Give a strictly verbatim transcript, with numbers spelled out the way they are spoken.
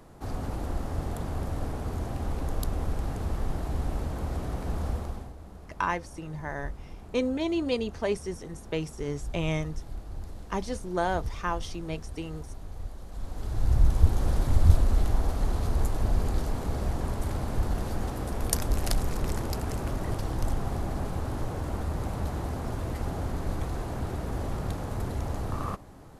I've seen her in many, many places and spaces, and I just love how she makes things